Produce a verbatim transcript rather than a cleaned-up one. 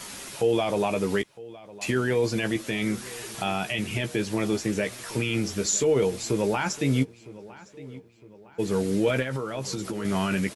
pull out a lot of the materials and everything. Uh, and hemp is one of those things that cleans the soil. So the last thing you, so the last thing you, or whatever else is going on in the